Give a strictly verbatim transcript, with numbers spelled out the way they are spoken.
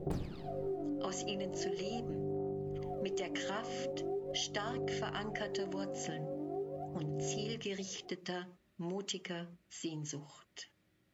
aus ihnen zu leben, mit der Kraft stark verankerter Wurzeln und zielgerichteter, mutiger Sehnsucht.